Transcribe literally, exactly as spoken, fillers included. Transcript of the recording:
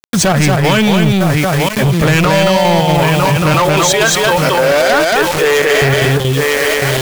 En pleno